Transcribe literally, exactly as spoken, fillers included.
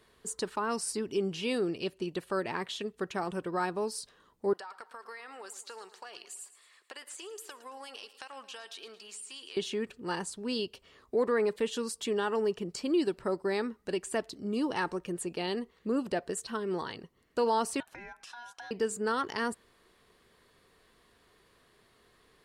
to file suit in June if the Deferred Action for Childhood Arrivals, or DACA program, was still in place. But it seems the ruling a federal judge in D C issued last week, ordering officials to not only continue the program, but accept new applicants again, moved up his timeline. The lawsuit does not ask